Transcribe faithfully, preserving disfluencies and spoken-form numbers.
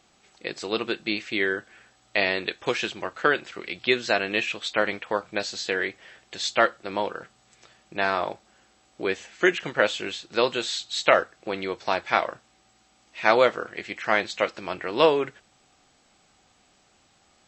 It's a little bit beefier, and it pushes more current through. It gives that initial starting torque necessary to start the motor. Now, with fridge compressors, they'll just start when you apply power. However, if you try and start them under load,